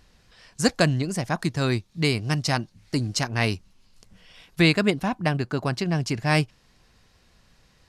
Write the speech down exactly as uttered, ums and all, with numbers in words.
Rất cần những giải pháp kịp thời để ngăn chặn tình trạng này. Về các biện pháp đang được cơ quan chức năng triển khai,